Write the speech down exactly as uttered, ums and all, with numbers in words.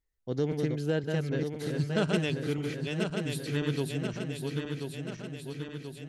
Odamı temizlerken de ne kırmış, ne üstüne mi dokunmuş, üstüne mi dokunmuş, üstüne mi dokunmuş.